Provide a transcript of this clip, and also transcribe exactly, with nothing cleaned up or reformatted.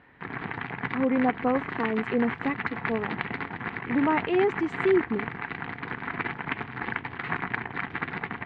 holding up both hands in affected horror. Do my ears deceive me?